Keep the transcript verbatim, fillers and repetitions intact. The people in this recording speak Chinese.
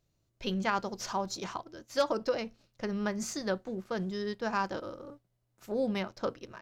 评价都超级好的，只有对可能门市的部分就是对他的服务没有特别满